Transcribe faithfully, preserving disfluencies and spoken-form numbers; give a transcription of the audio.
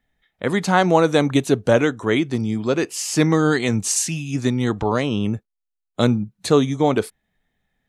Every time one of them gets a better grade than you, let it simmer and seethe in your brain until you go into